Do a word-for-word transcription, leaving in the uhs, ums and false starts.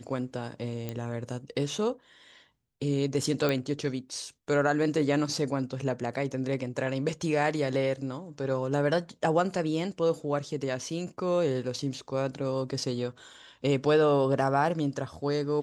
cuenta, eh, la verdad. Eso eh, de ciento veintiocho bits, pero realmente ya no sé cuánto es la placa y tendría que entrar a investigar y a leer, ¿no? Pero la verdad aguanta bien, puedo jugar G T A cinco, eh, los Sims cuatro, qué sé yo. Eh, puedo grabar mientras juego,